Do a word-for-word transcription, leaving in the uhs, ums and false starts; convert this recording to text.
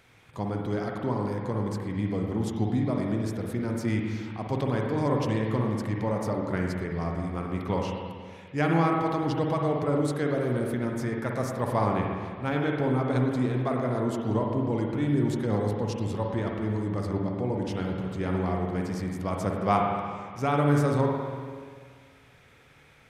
Komentuje aktuálny ekonomický vývoj v Rusku bývalý minister financií a potom aj dlhoročný ekonomický poradca ukrajinskej vlády Ivan Mikloš. Január potom už dopadol pre ruské verejné financie katastrofálne. Najmä po nabehnutí embarga na ruskú ropu boli príjmy ruského rozpočtu z ropy a plynu iba zhruba polovičné oproti januáru dvetisícdvadsaťdva. Zároveň sa zhod...